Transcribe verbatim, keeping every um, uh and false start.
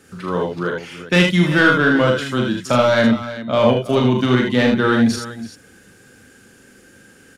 drove, Rick. Thank you very, very much for the time. Uh, hopefully we'll do it again during